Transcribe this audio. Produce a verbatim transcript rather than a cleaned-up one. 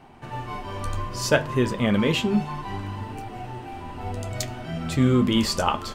set his animation to be stopped.